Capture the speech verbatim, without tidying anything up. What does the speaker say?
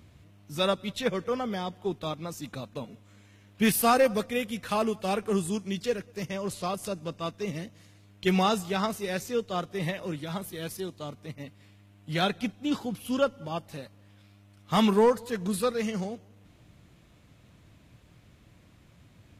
जरा पीछे हटो ना, मैं आपको उतारना सिखाता हूं। फिर सारे बकरे की खाल उतार कर हुजूर नीचे रखते हैं और साथ साथ बताते हैं कि माज यहां से ऐसे उतारते हैं और यहां से ऐसे उतारते हैं। यार कितनी खूबसूरत बात है। हम रोड से गुजर रहे हों,